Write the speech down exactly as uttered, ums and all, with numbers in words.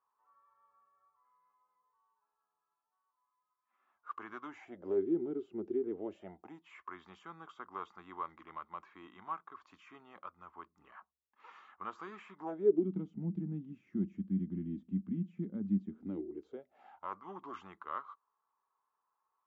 В предыдущей главе мы рассмотрели восемь притч, произнесенных согласно Евангелиям от Матфея и Марка в течение одного дня. В настоящей главе будут рассмотрены еще четыре галилейские притчи о детях на улице, о двух должниках,